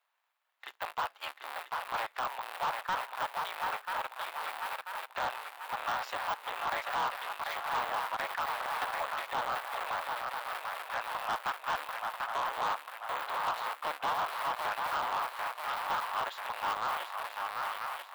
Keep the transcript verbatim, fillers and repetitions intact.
di tempat itu mereka menguatkan hati mereka dan menasihati mereka supaya mereka bertekun di dalam iman dan mengatakan bahwa untuk masuk ke dalam kerajaan Allah kita harus mengalami